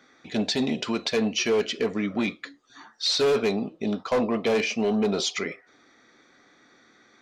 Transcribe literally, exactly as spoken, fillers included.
He continued to attend church every week, serving in congregational ministry.